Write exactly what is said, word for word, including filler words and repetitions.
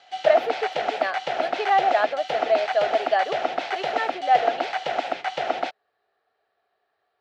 ప్రసిద్ధి చెందిన దుగ్గిరాల రాఘవచంద్రయ్య చౌదరి గారు కృష్ణా జిల్లాలోని